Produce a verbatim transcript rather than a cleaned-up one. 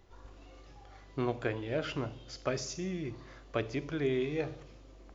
ну конечно спаси потеплее